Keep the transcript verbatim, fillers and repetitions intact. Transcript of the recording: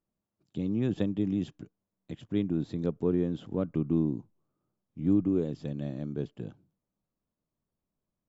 Can you essentially sp- explain to Singaporeans what to do you do as an ambassador?